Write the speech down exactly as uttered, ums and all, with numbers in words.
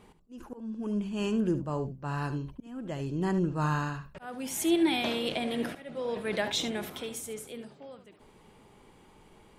มีความหุนแฮงหรือเบาบางแนวใดนั่นว่า uh, We've seen a, an incredible reduction of cases in the whole of the